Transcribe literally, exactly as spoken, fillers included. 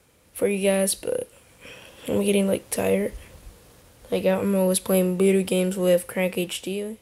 for you guys, but I'm getting like tired. Like I'm always playing video games with Crank H D.